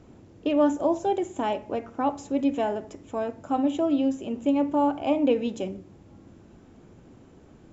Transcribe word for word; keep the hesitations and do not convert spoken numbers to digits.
it was also the site where crops were developed for commercial use in Singapore and the region